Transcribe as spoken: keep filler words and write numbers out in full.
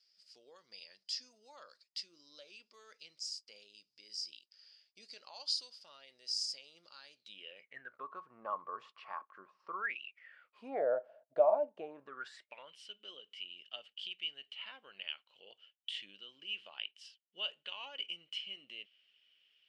for man to work, to labor and stay busy. You can also find this same idea in the book of Numbers chapter three. Here, God gave the responsibility of keeping the tabernacle to the Levites. What God intended